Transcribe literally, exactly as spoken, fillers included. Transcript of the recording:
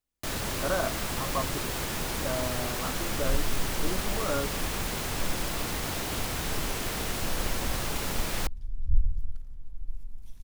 Karena apapun kita lakukan ini semua